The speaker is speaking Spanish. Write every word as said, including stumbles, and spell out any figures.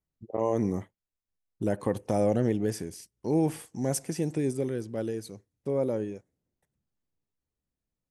No, no. La cortadora mil veces. Uf, más que ciento diez dólares vale eso. Toda la vida.